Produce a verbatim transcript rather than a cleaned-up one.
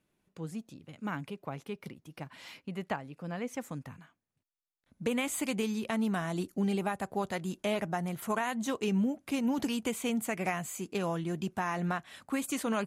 positive, ma anche qualche critica. I dettagli con Alessia Fontana. Benessere degli animali, un'elevata quota di erba nel foraggio e mucche nutrite senza grassi e olio di palma. Questi sono alcuni